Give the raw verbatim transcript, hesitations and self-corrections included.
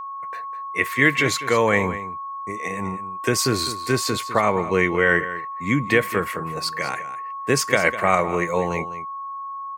if you're just going, and this is this is probably where you differ from this guy. This guy probably only